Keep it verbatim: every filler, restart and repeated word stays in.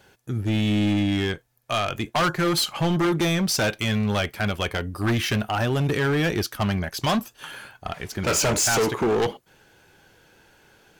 The uh, the Arcos homebrew game set in like kind of like a Grecian island area is coming next month. Uh, it's going to be fantastic. That sounds so cool.